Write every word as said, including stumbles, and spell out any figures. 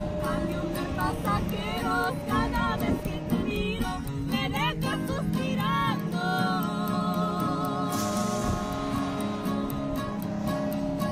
Cambio de pasajeros cada vez que te miro, me dejas suspirando.